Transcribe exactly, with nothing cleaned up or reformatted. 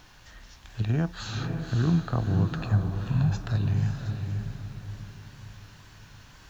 лепс рюмка водки на столе